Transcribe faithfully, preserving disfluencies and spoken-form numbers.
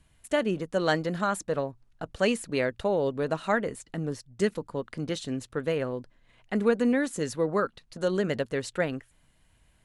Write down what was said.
studied at the London hospital, a place we are told where the hardest and most difficult conditions prevailed, and where the nurses were worked to the limit of their strength.